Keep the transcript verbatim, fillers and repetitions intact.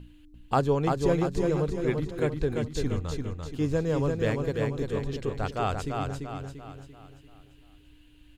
আজ অনেক জায়গা থেকে আমার ক্রেডিট কার্ডটা নিচ্ছিল না, কে জানে আমার ব্যাংক অ্যাকাউন্টে যথেষ্ট টাকা আছে কিনা।